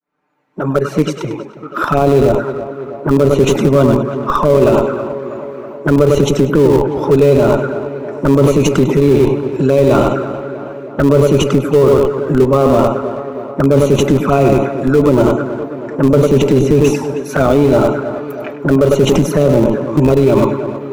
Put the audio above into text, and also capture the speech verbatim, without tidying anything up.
Number sixty, Khalida. Number sixty-one, Khawla. Number sixty-two, Khulela. Number sixty-three, Layla. Number sixty-four, Lubaba. Number sixty-five, Lubna. Number sixty-six, Saida. Number sixty-seven, Maryam.